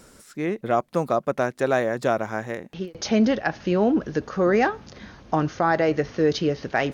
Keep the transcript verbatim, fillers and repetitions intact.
के राब्तों का पता चलाया जा रहा है। He attended a film, The Courier, on Friday the thirtieth of April.